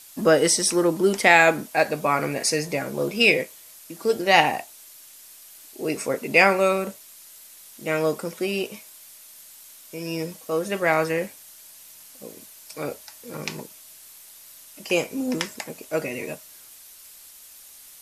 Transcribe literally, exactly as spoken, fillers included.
but it's this little blue tab at the bottom that says download here. You click that, wait for it to download, download complete, and you close the browser. Oh, oh, um, I can't move. Okay, okay, there you go.